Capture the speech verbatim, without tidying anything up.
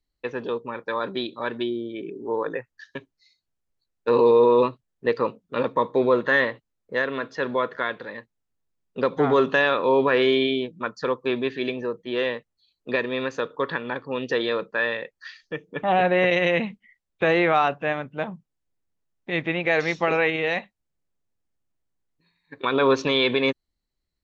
कैसे जोक मारते हैं, और भी और भी वो वाले। तो देखो, मतलब पप्पू बोलता है, यार मच्छर बहुत काट रहे हैं। गप्पू हाँ। बोलता है, ओ भाई मच्छरों की भी फीलिंग्स होती है, गर्मी में सबको ठंडा खून चाहिए होता है। अरे सही बात है, मतलब इतनी गर्मी पड़ रही है। मतलब उसने ये भी नहीं